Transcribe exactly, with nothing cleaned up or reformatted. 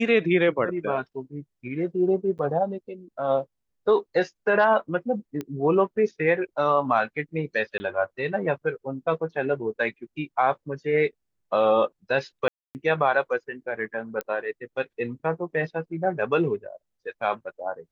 धीरे धीरे वही बढ़ते हैं। बात होगी, धीरे धीरे भी बढ़ा, लेकिन अ, तो इस तरह मतलब वो लोग भी शेयर मार्केट में ही पैसे लगाते हैं ना, या फिर उनका कुछ अलग होता है? क्योंकि आप मुझे आ, दस परसेंट या बारह परसेंट का रिटर्न बता रहे थे, पर इनका तो पैसा सीधा डबल हो जा रहा है जैसा आप बता रहे